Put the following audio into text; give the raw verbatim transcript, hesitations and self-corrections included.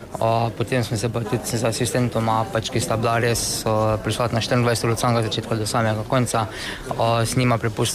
Potem smo se pa tudi z asistentoma, pač, ki sta bila res prisotna štiriindvajset ur od samega začetka do samega konca, s njima prepustili